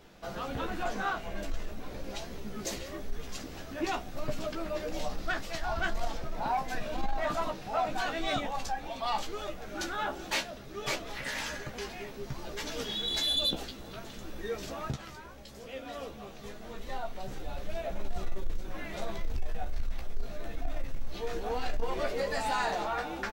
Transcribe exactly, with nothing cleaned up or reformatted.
Boa, gostei dessa área.